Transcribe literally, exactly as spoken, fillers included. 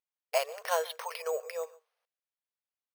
anden grads polynomium.